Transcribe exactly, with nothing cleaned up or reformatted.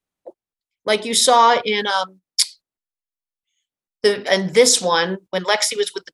Like you saw in, um the and this one, when Lexi was with the